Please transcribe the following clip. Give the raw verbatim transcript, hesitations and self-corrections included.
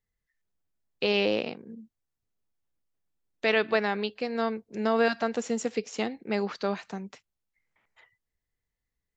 Eh, pero bueno, a mí que no, no veo tanta ciencia ficción, me gustó bastante.